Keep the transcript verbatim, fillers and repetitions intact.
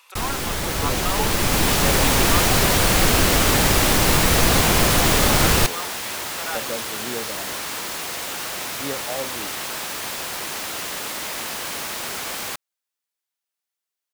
That does the real damage. We are all weak.